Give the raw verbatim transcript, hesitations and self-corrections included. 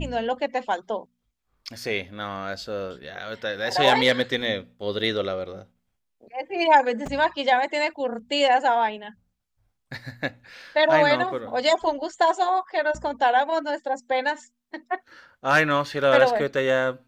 sino en lo que te faltó. Sí, no, eso ya, eso ya a mí ya me tiene podrido, la verdad. Sí, a ver, encima aquí ya me tiene curtida esa vaina. Pero Ay, bueno, no, pero... oye, fue un gustazo que nos contáramos nuestras penas. Ay, no, sí, la verdad Pero es que bueno. ahorita ya